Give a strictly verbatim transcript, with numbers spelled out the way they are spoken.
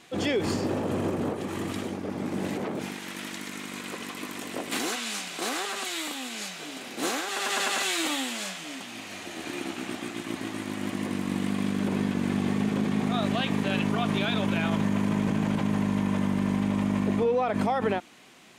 Juice. I like that it brought the idle down. It blew a lot of carbon out.